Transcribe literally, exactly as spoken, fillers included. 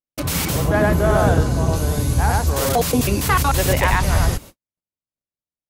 What that does on the asteroid, the asteroid